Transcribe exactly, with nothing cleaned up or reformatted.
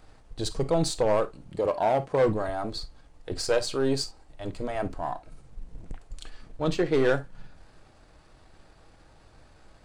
Just click on Start, go to All Programs, Accessories, and Command Prompt. Once you're here,